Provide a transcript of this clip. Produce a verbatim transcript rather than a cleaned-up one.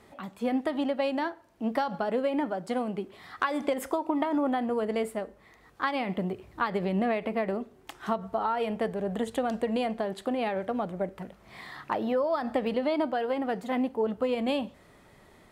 అత్యంత విలువైన ఇంకా బరువైన వజ్రం ఉంది, అది తెలుసుకోకుండా నువ్వు నన్ను వదిలేసావు అని అంటుంది. అది విన్న వేటగాడు అబ్బా ఎంత దురదృష్టవంతుడిని అని తలుచుకుని ఏడవటం మొదలు పెడతాడు. అయ్యో అంత విలువైన బరువైన వజ్రాన్ని కోల్పోయానే,